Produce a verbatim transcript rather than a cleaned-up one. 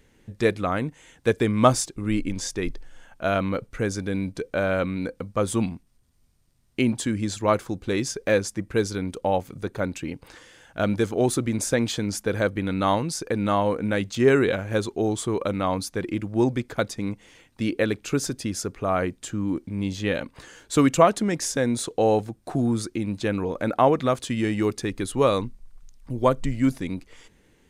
deadline that they must reinstate um, President um, Bazoum into his rightful place as the president of the country. Um, there have also been sanctions that have been announced, and now Nigeria has also announced that it will be cutting the electricity supply to Niger. So we try to make sense of coups in general, and I would love to hear your take as well. What do you think